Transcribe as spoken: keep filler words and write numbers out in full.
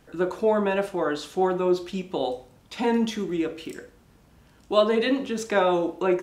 the core metaphors for those people tend to reappear. Well, they didn't just go, like,